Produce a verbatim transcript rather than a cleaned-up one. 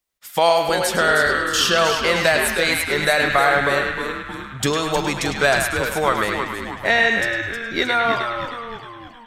Fall, winter show in that space, in that environment, doing what we do best, performing. And, you know,